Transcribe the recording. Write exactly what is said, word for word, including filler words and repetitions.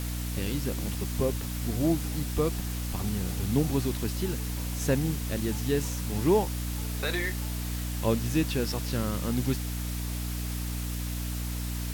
Ferries entre pop, groove, hip-hop, parmi de nombreux autres styles. Samy alias Yes, bonjour. Salut. Alors, on disait, tu as sorti un, un nouveau